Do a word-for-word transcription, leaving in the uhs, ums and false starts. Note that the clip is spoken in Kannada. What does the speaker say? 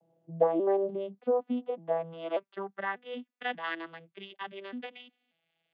ಡೈಮಂಡ್ ಲೀಗ್ ಟ್ರೋಫಿ ಗೆದ್ದ ನೀರಜ್ ಚೋಪ್ರಾಗೆ ಪ್ರಧಾನಮಂತ್ರಿ ಅಭಿನಂದನೆ.